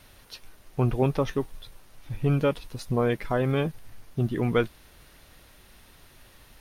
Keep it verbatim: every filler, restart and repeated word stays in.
und runterschluckt, verhindert, dass neue Keime in die Umwelt